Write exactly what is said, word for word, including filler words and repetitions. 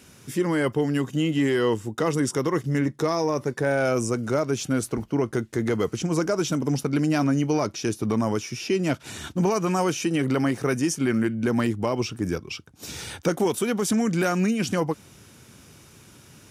Фильмы, я помню, книги, в каждой из которых мелькала такая загадочная структура, как КГБ. Почему загадочная? Потому что для меня она не была, к счастью, дана в ощущениях, но была дана в ощущениях для моих родителей, для моих бабушек и дедушек. Так вот, судя по всему, для нынешнего поколения